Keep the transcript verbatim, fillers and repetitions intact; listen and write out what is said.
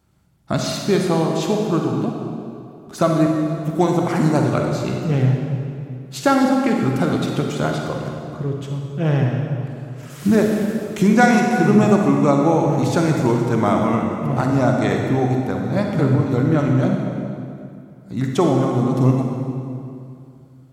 한 십에서 십오 퍼센트 정도? 그 사람들이 국공에서 많이 가져가듯이. 네. 시장의 성격이 그렇다는 걸 직접 주장하실 겁니다. 그렇죠. 네. 근데 굉장히 그럼에도 불구하고 이 시장에 들어올 때 마음을 많이 하게 들어오기 때문에 결국 열 명이면 일 점 오 명 정도 돌고